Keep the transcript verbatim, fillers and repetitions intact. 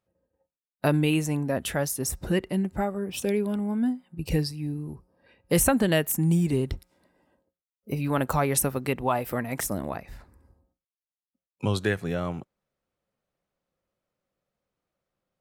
amazing that trust is put in the Proverbs thirty-one woman, because you, it's something that's needed if you want to call yourself a good wife or an excellent wife. Most definitely. Um,